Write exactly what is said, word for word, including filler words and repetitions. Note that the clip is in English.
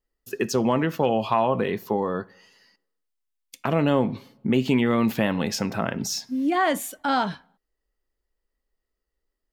It's a wonderful holiday for, I don't know, making your own family sometimes. Yes. Uh,